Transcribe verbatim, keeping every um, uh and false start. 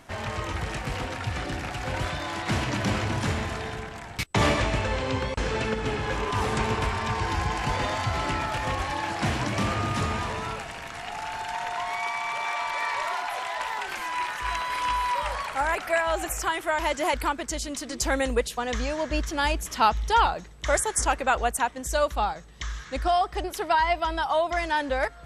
All right, girls, it's time for our head-to-head competition to determine which one of you will be tonight's top dog. First, let's talk about what's happened so far. Nicole couldn't survive on the over and under.